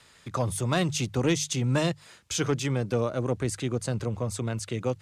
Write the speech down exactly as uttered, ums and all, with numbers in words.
konsumenci, turyści, my przychodzimy do Europejskiego Centrum Konsumenckiego,